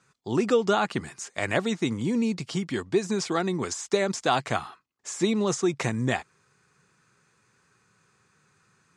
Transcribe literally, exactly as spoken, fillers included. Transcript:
legal documents, and everything you need to keep your business running with Stamps dot com. Seamlessly connect.